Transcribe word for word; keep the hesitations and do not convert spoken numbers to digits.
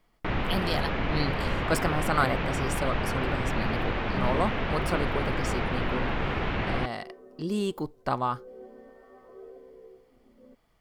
En vielä. Mm. Koska mä sanoin, että siis se, oli, se oli vähän sellainen niin kuin nolo, mutta se oli kuitenkin sit niin kuin, äh, liikuttava